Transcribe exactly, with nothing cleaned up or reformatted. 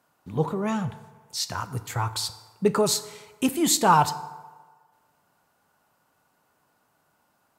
Look around. Start with trucks. Because if you start